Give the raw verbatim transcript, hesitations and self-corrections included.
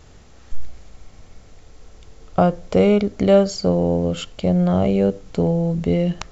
отель для золушки на ютубе